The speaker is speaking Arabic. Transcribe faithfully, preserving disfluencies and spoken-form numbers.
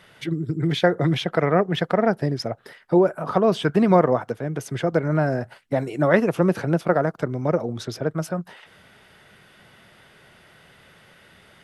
مش مش ه- مش هكررها مش هكررها تاني بصراحه. هو خلاص شدني مره واحده فاهم، بس مش هقدر ان انا يعني نوعيه الافلام اللي تخليني اتفرج عليها اكتر من مره او مسلسلات مثلا.